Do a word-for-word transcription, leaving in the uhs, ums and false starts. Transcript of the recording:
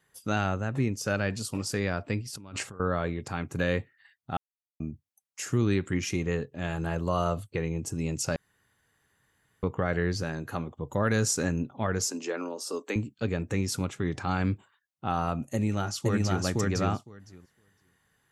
Uh, that being said, I just want to say uh, thank you so much for uh, your time today. Um, truly appreciate it. And I love getting into the insight of book writers and comic book artists and artists in general. So thank you again. Thank you so much for your time. Um, any last words any last you'd like words to give out?